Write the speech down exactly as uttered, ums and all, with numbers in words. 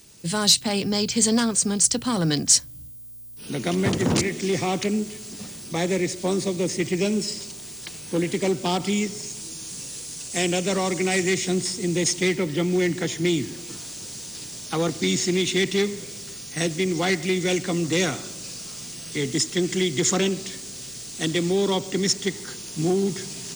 Vajpayee made his announcements to Parliament. The government is greatly heartened by the response of the citizens, political parties and other organizations in the state of Jammu and Kashmir. Our peace initiative has been widely welcomed there. A distinctly different and a more optimistic mood